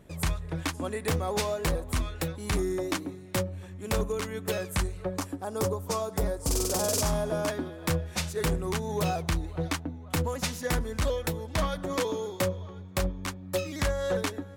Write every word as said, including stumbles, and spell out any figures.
Money in my wallet, yeah. You no go regret it, I no go forget you. Lie, lie, lie. Say you know who I be. Mo ṣiṣẹ́ mi lóru mọ́jú o.